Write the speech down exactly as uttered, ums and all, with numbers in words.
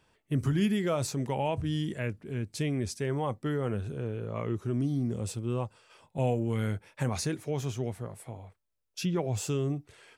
En politiker, som går op i, at øh, tingene stemmer, bøgerne øh, og økonomien osv., og, og øh, han var selv forsvarsordfører for ti år siden,